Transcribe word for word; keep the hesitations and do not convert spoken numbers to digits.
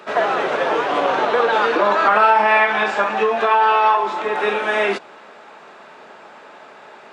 जो खड़ा है मैं समझूंगा उसके दिल में